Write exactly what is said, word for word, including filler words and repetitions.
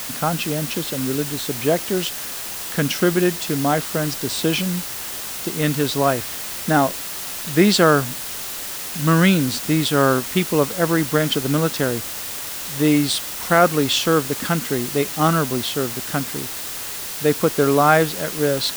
Conscientious and religious objectors contributed to my friend's decision to end his life. Now, these are Marines. These are people of every branch of the military. These proudly serve the country. They honorably serve the country. They put their lives at risk